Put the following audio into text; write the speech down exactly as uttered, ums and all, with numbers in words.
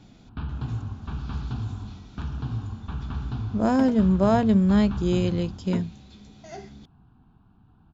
валим валим на гелике